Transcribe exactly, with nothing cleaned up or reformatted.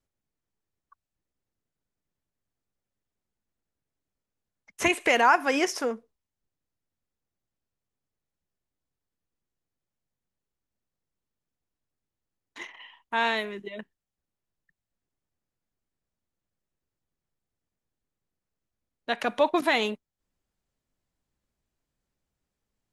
Você esperava isso? Ai, meu Deus. Daqui a pouco vem.